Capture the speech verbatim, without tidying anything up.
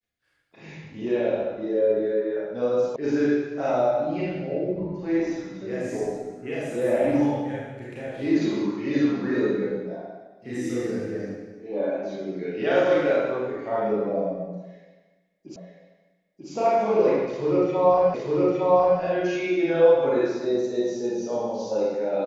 Yeah, yeah, yeah, yeah. No, that's is it uh Ian Holm who plays who plays the Yes. Joker? Yes, it's Yeah, Ian he's Holm. Yeah, good catch. he's r- he's really good in that. He, He's so he's good. he's Yeah. yeah, he's really good. He has like that perfect kind of um it's not quite like put upon energy, you know, but it's it's it's it's almost like uh